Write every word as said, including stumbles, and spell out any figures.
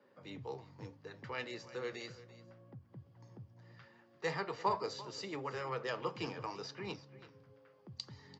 people in their twenties, thirties, they have to focus to see whatever they're looking at on the screen.